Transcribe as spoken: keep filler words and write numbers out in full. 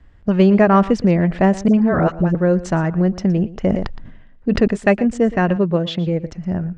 Levine got off his mare and, fastening her up by the roadside, went to meet Ted, who took a second scythe out of a bush and gave it to him.